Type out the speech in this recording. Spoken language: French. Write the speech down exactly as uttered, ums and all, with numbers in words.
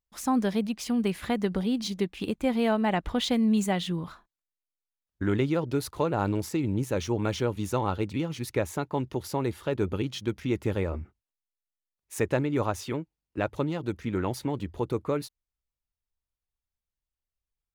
pour cent de réduction des frais de bridge depuis Ethereum à la prochaine mise à jour. Le layer deux Scroll a annoncé une mise à jour majeure visant à réduire jusqu'à cinquante pour cent les frais de bridge depuis Ethereum. Cette amélioration, la première depuis le lancement du protocole,